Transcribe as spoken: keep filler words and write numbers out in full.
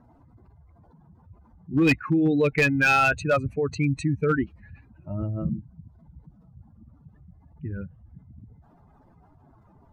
really cool looking uh, twenty fourteen two thirty. Um, yeah.